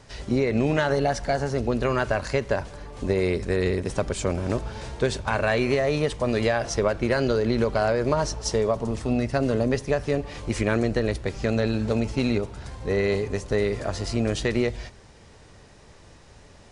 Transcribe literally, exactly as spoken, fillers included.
Y en una de las casas se encuentra una tarjeta de, de, de esta persona, ¿no? Entonces, a raíz de ahí es cuando ya se va tirando del hilo cada vez más, se va profundizando en la investigación y finalmente en la inspección del domicilio de, de este asesino en serie